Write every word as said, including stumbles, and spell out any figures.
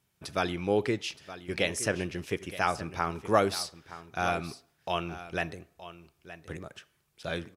to value mortgage, you're getting seven hundred fifty thousand pounds gross um, on lending, pretty much. So